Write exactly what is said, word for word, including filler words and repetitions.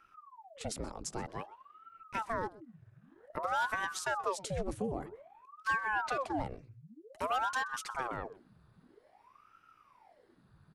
she smiled slightly. I thought, I believe I have said this to you before. You did come in. I really did, Mister Venom.